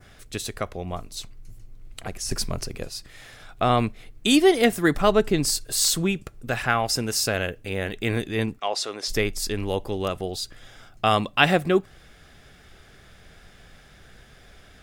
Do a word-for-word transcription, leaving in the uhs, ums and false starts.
just a couple of months, like six months, I guess. Um, even if the Republicans sweep the House and the Senate, and in, in also in the states in local levels, um, I have no